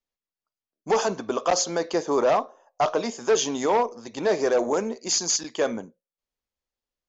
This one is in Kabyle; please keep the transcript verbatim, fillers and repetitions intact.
Muḥend Belqasem akka tura aql-it d ajenyur deg inagrawen isenselkamen.